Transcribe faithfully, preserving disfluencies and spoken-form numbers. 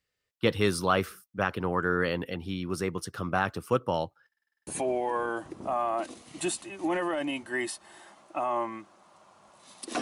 get his life back in order, and, and he was able to come back to football. For uh, just whenever I need grease, um,